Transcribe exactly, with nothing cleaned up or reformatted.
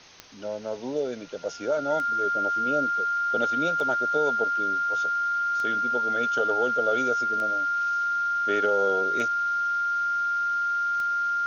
No, no dudo de mi capacidad, ¿no? De conocimiento. Conocimiento más que todo porque, o sea, soy un tipo que me he hecho a los golpes en la vida, así que no, no. Pero es